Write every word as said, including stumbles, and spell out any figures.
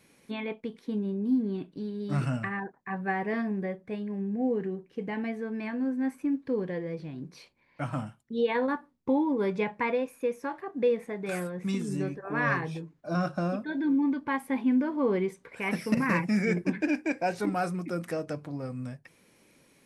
ela é pequenininha e Aham. a, a varanda tem um muro que dá mais ou menos na cintura da gente. Aham. E ela pula de aparecer só a cabeça dela, assim, do outro Misericórdia. lado. E Aham. todo mundo passa rindo horrores, porque acha o máximo. Acho o máximo tanto que ela tá pulando, né?